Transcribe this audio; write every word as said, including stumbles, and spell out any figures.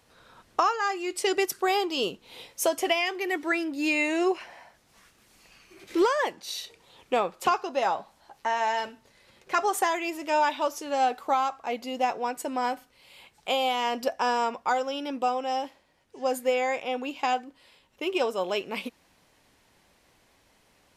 Hola YouTube, it's Brandy. So today I'm gonna bring you lunch. No, Taco Bell. Um, a couple of Saturdays ago I hosted a crop. I do that once a month. And um, Arlene and Bona was there and we had, I think it was a late night.